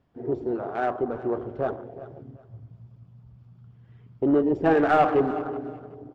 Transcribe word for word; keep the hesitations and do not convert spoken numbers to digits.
حسن العاقبة والختام. إن الإنسان العاقل